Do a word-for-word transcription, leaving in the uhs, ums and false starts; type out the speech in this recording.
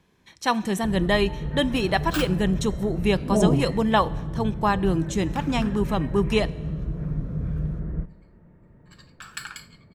Trong thời gian gần đây, đơn vị đã phát hiện gần chục vụ việc có dấu hiệu buôn lậu thông qua đường chuyển phát nhanh bưu phẩm bưu kiện.